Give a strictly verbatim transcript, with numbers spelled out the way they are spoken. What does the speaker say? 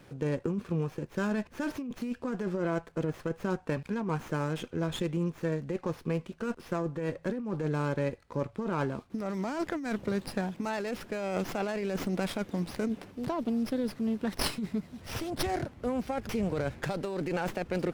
de înfrumusețare s-ar simți cu adevărat răsfățate la masaj, la ședințe de cosmetică sau de remodelare corporală. Normal că mi-ar plăcea, mai ales că salariile sunt așa cum sunt. Da, bineînțeles că nu-i place. Sincer, îmi fac singură cadouri din astea pentru